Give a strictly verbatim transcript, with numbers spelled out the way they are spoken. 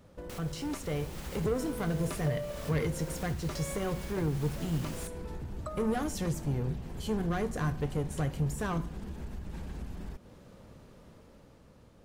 On Tuesday, it goes in front of the Senate, where it's expected to sail through with ease. In Yasser's view, human rights advocates like himself